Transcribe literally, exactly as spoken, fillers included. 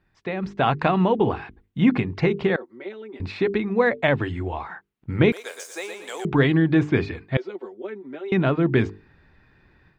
Stamps dot com mobile app. You can take care of mailing and shipping wherever you are. Make the same no-brainer decision as over one million other businesses.